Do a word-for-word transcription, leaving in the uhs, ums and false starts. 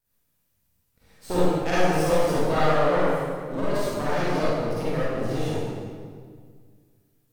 So as the sons of God on earth, we must rise up and take our position.